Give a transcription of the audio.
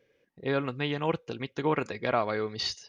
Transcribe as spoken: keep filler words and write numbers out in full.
Ei olnud meie noortel mitte kordagi äravajumist.